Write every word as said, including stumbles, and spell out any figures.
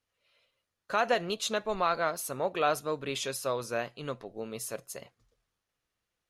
Kadar nič ne pomaga, samo glasba obriše solze in opogumi srce.